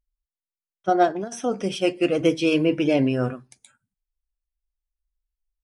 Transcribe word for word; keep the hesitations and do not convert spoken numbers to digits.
Sana nasıl teşekkür edeceğimi bilemiyorum.